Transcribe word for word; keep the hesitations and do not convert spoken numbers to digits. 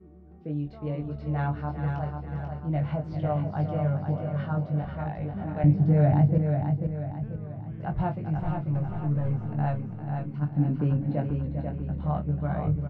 for you to be able to now have this, like, you know, headstrong idea of what, how to let go and when to do it. I think I think a perfect example of all those um, um, happening, being just a part of your growth.